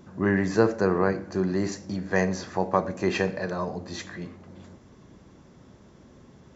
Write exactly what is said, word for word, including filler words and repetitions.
We reserve the right to list events for publication at our own discretion.